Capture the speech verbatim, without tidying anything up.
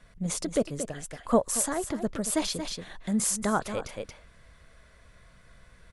Mister Bickersdyke caught sight of the procession and started.